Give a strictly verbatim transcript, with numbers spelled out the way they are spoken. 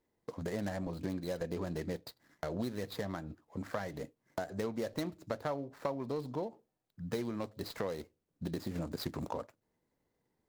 of the N I M was doing the other day when they met uh, with their chairman on Friday. Uh, there will be attempts, but how far will those go? They will not destroy the decision of the Supreme Court.